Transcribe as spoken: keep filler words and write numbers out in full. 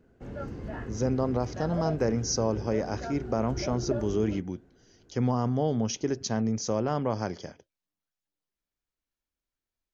زندان رفتن من در این سالهای اخیر برام شانس بزرگی بود که معما و مشکل چندین ساله‌ام را حل کرد.